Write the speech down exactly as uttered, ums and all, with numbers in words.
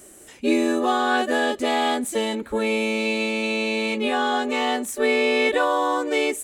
You are the dancing queen, young and sweet, only